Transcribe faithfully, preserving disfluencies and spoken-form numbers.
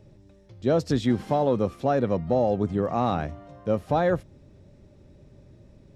Just as you follow the flight of a ball with your eye, the fire